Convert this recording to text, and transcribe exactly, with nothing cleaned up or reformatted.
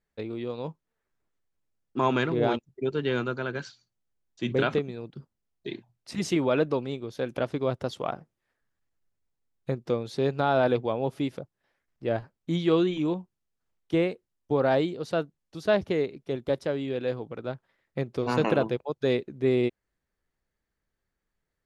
te digo yo, ¿no? Más o menos, como Llegando veinte minutos llegando acá a la casa. Sin veinte tráfico. minutos. Sí. Sí, sí, igual es domingo, o sea, el tráfico va a estar suave. Entonces, nada, le jugamos FIFA. Ya. Y yo digo que por ahí, o sea, tú sabes que, que el Cacha vive lejos, ¿verdad? Entonces Ajá. tratemos de, de